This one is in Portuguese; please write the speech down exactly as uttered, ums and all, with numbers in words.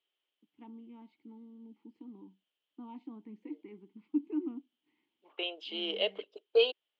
Pra mim, eu acho que não, não funcionou. Não acho não, eu tenho certeza que não funcionou. Entendi. É, É porque tem